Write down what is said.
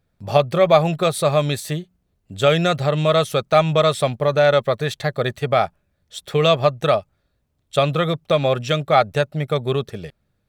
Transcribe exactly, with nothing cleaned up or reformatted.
ଭଦ୍ରବାହୁଙ୍କ ସହ ମିଶି ଜୈନଧର୍ମର ଶ୍ୱେତାମ୍ବର ସମ୍ପ୍ରଦାୟର ପ୍ରତିଷ୍ଠା କରିଥିବା ସ୍ଥୂଳଭଦ୍ର ଚନ୍ଦ୍ରଗୁପ୍ତ ମୌର୍ଯ୍ୟଙ୍କ ଆଧ୍ୟାତ୍ମିକ ଗୁରୁ ଥିଲେ ।